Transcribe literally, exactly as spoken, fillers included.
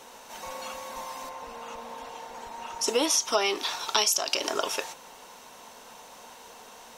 So at this point, I start getting a little bit